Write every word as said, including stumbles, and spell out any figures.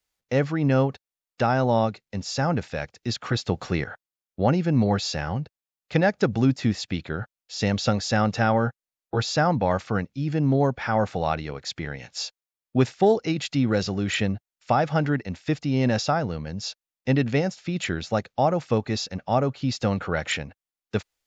Every note, dialogue, and sound effect is crystal clear. Want even more sound? Connect a Bluetooth speaker, Samsung Sound Tower, or soundbar for an even more powerful audio experience. With full H D resolution, five hundred fifty nits lumens, and advanced features like autofocus and auto keystone correction, the